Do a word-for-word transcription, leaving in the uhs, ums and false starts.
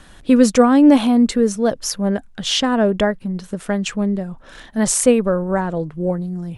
He was drawing the hand to his lips when a shadow darkened the French window, and a saber rattled warningly.